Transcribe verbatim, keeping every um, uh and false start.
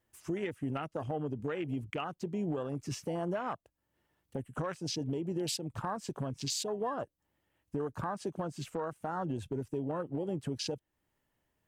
free, if you're not the home of the brave, you've got to be willing to stand up. Doctor Carson said, maybe there's some consequences. So what? There were consequences for our founders, but if they weren't willing to accept